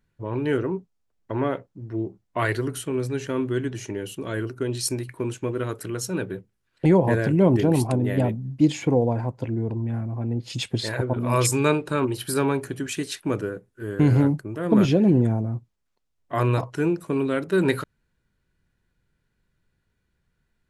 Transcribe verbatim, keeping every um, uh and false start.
Anlıyorum ama bu ayrılık sonrasında şu an böyle düşünüyorsun. Ayrılık öncesindeki konuşmaları hatırlasana bir. Yo, Neler hatırlıyorum canım, demiştin hani ya yani. bir sürü olay hatırlıyorum yani, hani hiçbirisi Yani kafamdan çıkmıyor. ağzından tamam hiçbir zaman kötü bir şey çıkmadı Hı e, hı. hakkında Tabii ama canım yani. A- anlattığın konularda ne